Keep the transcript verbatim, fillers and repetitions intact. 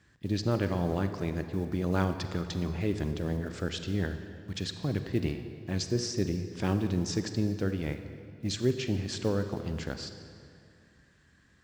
It is not at all likely that you will be allowed to go to New Haven during your first year, which is quite a pity, as this city, founded in sixteen thirty-eight, is rich in historical interest.